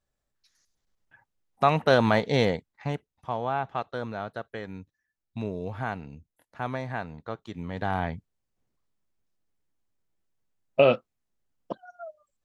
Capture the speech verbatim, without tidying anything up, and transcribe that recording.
ต้องเติมไม้เอกให้เพราะว่าพอเติมแล้วจะเป็นหมูหั่นถ้าไม่หั่นก็กินไม่ได้เออ